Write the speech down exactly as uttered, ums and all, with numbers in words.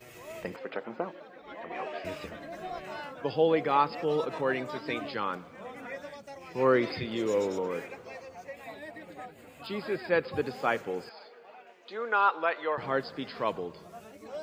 Thanks for checking us out, and we hope to see you soon. The Holy Gospel according to Saint John. Glory to you, O Lord. Jesus said to the disciples, "Do not let your hearts be troubled.